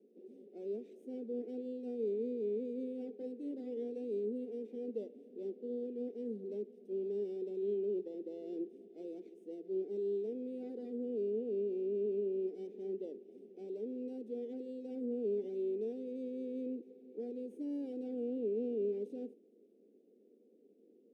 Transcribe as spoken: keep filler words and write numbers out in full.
أيحسب أن لن يقدر عليه أحد يقول أهلكت مالا لبدا أيحسب أن لم يره أحد ألم نجعل له عينين ولسانا وشفتين